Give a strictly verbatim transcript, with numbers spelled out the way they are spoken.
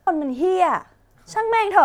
คนมันเหี้ยช่างแม่งเถอะ